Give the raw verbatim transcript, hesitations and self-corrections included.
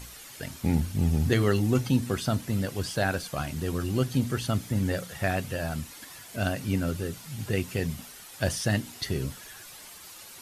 thing. Mm-hmm. They were looking for something that was satisfying. They were looking for something that had, um, uh, you know, that they could assent to.